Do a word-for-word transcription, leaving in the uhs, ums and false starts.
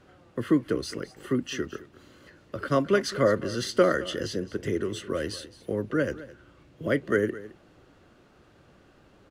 or fructose, like fruit sugar. A complex carb is a starch, as in potatoes, rice, or bread. White bread